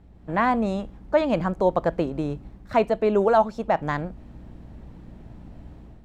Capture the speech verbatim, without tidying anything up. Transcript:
หน้านี้ก็ยังเห็นทำตัวปกติดีใครจะไปรู้เราเขาคิดแบบนั้น